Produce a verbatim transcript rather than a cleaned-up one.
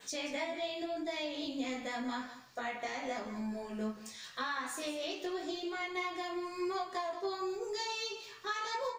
చెదరెను దైన్యదమ పటలమ్ములు ఆ సేతు హిమనగం ఒక పొంగై అనము